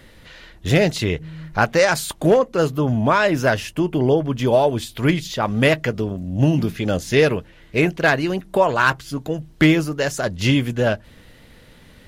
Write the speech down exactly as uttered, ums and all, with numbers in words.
Gente, até as contas do mais astuto lobo de Wall Street, a meca do mundo financeiro, entrariam em colapso com o peso dessa dívida